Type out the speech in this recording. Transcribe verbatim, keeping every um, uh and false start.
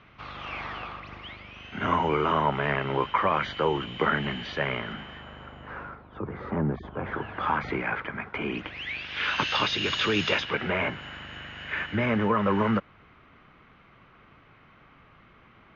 No lawman will cross those burning sands. So they send a special posse after McTeague. A posse of three desperate men. Men who are on the run